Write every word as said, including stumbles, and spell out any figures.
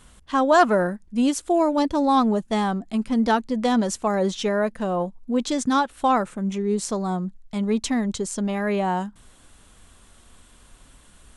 However, these four went along with them and conducted them as far as Jericho, which is not far from Jerusalem, and returned to Samaria.